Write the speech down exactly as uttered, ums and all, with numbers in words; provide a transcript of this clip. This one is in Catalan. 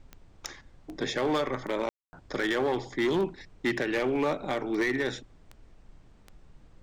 Deixeu-la refredar, traieu el fil i talleu-la a rodelles.